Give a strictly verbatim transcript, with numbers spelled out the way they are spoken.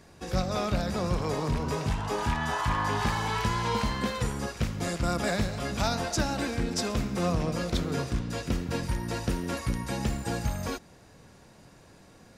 거라고 내 맘에 박자를 좀 넣어줘.